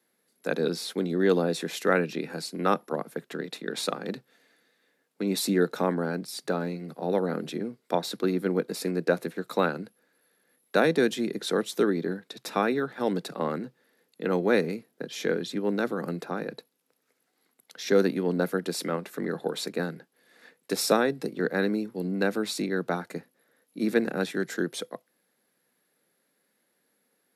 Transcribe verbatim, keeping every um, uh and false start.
That is, when you realize your strategy has not brought victory to your side, when you see your comrades dying all around you, possibly even witnessing the death of your clan, Daidoji exhorts the reader to tie your helmet on in a way that shows you will never untie it. Show that you will never dismount from your horse again. Decide that your enemy will never see your back, even as your troops are.